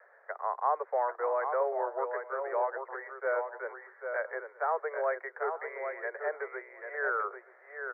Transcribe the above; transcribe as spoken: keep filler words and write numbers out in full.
on the farm bill. I know we're working through the August recess, and it's sounding like it could be an end of the year